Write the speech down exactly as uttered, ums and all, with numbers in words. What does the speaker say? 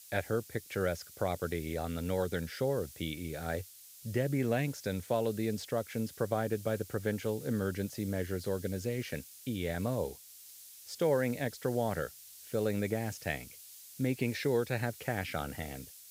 At her picturesque property on the northern shore of P E I, Debbie Langston followed the instructions provided by the Provincial Emergency Measures Organization, E M O, storing extra water, filling the gas tank, making sure to have cash on hand,